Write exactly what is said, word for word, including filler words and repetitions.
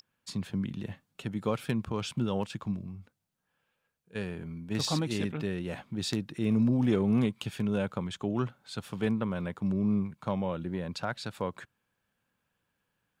sin familie, kan vi godt finde på at smide over til kommunen. Øh, hvis, et, øh, ja, hvis et, en umulig unge ikke kan finde ud af at komme i skole, så forventer man, at kommunen kommer og leverer en taxa for at